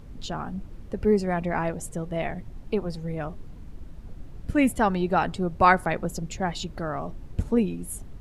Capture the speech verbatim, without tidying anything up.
John. The bruise around her eye was still there. It was real. Please tell me you got into a bar fight with some trashy girl. Please.